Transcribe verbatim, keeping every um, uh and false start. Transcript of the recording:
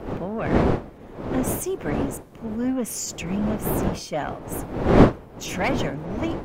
Four, a sea breeze blew a string of seashells. Treasure leaped